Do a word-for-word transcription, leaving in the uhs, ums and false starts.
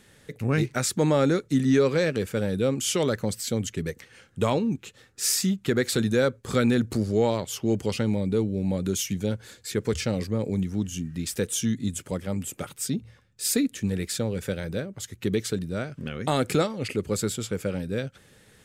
Oui. Et à ce moment-là, il y aurait un référendum sur la Constitution du Québec. Donc, si Québec solidaire prenait le pouvoir, soit au prochain mandat ou au mandat suivant, s'il n'y a pas de changement au niveau du, des statuts et du programme du parti, c'est une élection référendaire parce que Québec solidaire ben oui. enclenche le processus référendaire